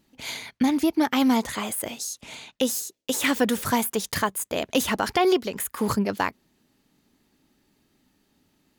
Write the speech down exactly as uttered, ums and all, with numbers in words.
Man wird nur einmal dreißig. Ich, ich hoffe, du freust dich trotzdem. Ich habe auch deinen Lieblingskuchen gebacken.